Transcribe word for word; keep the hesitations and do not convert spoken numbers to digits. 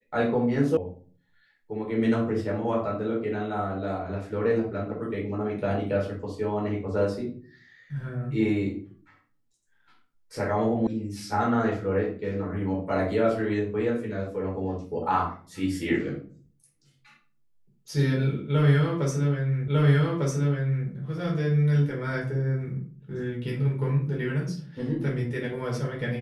Al comienzo, como que menospreciamos bastante lo que eran la- la- las flores, las plantas, porque hay como una mecánica de hacer pociones y cosas así. Ajá. Y sacamos como insana de flores que nos dijimos, ¿para qué iba a servir después? Y al final fueron como tipo, ah, sí sirven. Sí, el- lo mismo me pasa también, lo mismo me pasa también, justamente en el tema de este, del Kingdom Come Deliverance, Ujú. también tiene como esa mecánica